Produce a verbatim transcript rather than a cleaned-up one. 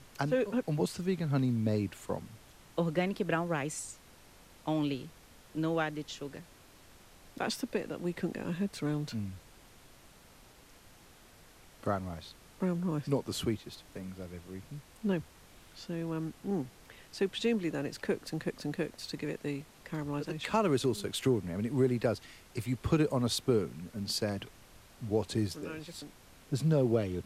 And, so, uh, and what's the vegan honey made from? Organic brown rice only, no added sugar. That's the bit that we couldn't get our heads around. Mm. Brown rice. Brown rice. Not the sweetest of things I've ever eaten. No. So, um, mm. so presumably then it's cooked and cooked and cooked to give it the caramelisation. But the colour is also extraordinary. I mean, it really does. If you put it on a spoon and said, what is this? There's no way you'd